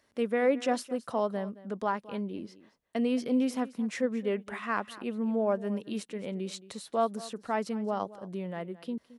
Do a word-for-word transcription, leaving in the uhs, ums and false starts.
They very justly call them the Black Indies, and these Indies have contributed perhaps even more than the Eastern Indies to swell the surprising wealth of the United Kingdom.